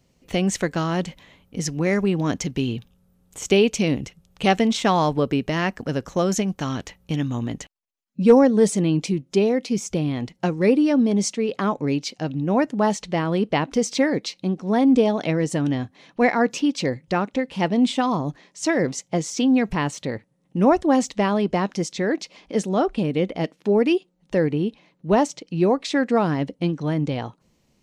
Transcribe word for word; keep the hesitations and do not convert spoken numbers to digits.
Things for God is where we want to be. Stay tuned. Kevin Shaw will be back with a closing thought in a moment. You're listening to Dare to Stand, a radio ministry outreach of Northwest Valley Baptist Church in Glendale, Arizona, where our teacher, Doctor Kevin Shaw, serves as senior pastor. Northwest Valley Baptist Church is located at forty thirty West Yorkshire Drive in Glendale.